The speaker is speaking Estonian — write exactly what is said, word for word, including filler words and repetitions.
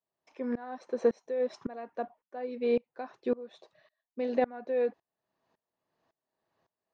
Kaheteistkümneaastasest tööst mäletab Taivi kaht juhust, mil tema tööd